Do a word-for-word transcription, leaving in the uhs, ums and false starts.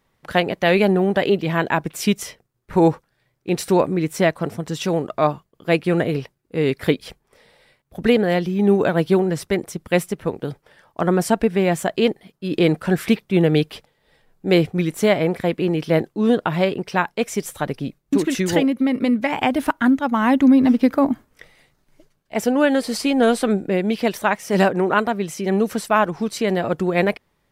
omkring, at der jo ikke er nogen, der egentlig har en appetit på en stor militær konfrontation og regional øh, krig. Problemet er lige nu, at regionen er spændt til bristepunktet. Og når man så bevæger sig ind i en konfliktdynamik med militære angreb ind i et land, uden at have en klar exit-strategi. Undskyld, Trine, men, men hvad er det for andre veje, du mener, vi kan gå? Altså nu er jeg nødt til at sige noget, som Michael straks, eller nogle andre ville sige, nu forsvarer du houthierne, og du anerkender